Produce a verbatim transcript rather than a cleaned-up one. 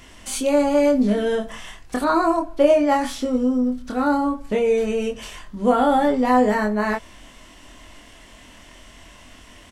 Sienne, trempez la soupe, trempez, voilà la main.